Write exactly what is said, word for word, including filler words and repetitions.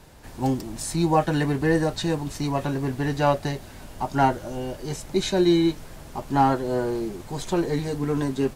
এবং sea water level বেড়ে যাচ্ছে এবং সি ওয়াটার লেভেল বেড়ে যাওয়াতে আপনার স্পেশালি আপনার কোস্টাল এরিয়াগুলো যে